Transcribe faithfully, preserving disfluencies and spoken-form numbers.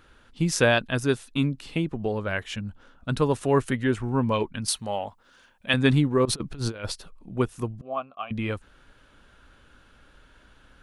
He sat as if incapable of action until the four figures were remote and small, and then he rose up possessed with the one idea